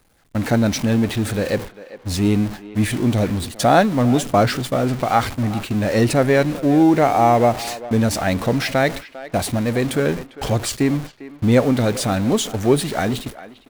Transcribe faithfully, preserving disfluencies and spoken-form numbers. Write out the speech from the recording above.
Man kann dann schnell mit Hilfe der App sehen, wie viel Unterhalt muss ich zahlen. Man muss beispielsweise beachten, wenn die Kinder älter werden oder aber, wenn das Einkommen steigt, dass man eventuell trotzdem mehr Unterhalt zahlen muss, obwohl sich eigentlich die